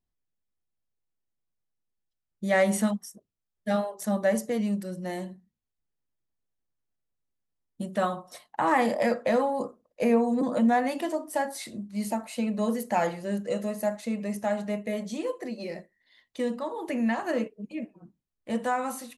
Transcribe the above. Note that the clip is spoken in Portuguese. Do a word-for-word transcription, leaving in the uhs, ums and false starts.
E aí são, são, são dez períodos, né? Então, ah, eu, eu, eu não não é nem que eu tô de saco che- de saco cheio dos estágios, eu, eu tô de saco cheio do estágio de pediatria, que como não tem nada a ver comigo, eu tava, assim,